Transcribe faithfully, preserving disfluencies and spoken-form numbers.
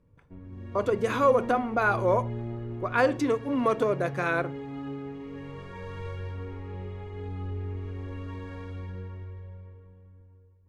oto jahowo Tamba o ko altine ummoto Dakar